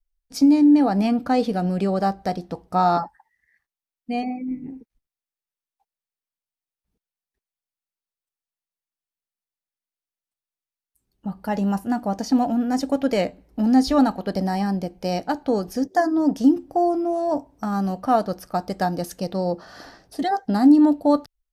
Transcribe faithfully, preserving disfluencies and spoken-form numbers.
いちねんめは年会費が無料だったりとか、ね、わかります。なんか私も同じことで、同じようなことで悩んでて、あとずっとあの銀行の、あのカード使ってたんですけど、それだと何にもこう